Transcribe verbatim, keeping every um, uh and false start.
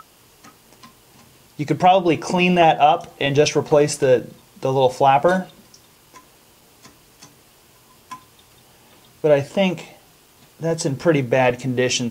You could probably clean that up and just replace the, the little flapper. But I think that's in pretty bad condition.